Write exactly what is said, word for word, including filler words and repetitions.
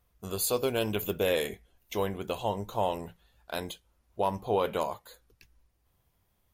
The southern end of the bay joined with the Hong Kong and Whampoa Dock.